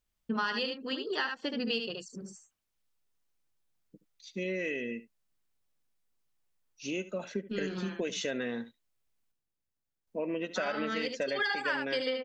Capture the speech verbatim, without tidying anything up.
Himalayan queen या फिर विवेक express. Okay, ये काफी ट्रिकी हम्म क्वेश्चन है और मुझे चार में हाँ से ये एक सेलेक्ट थोड़ा ही सा करना आपके है। लिए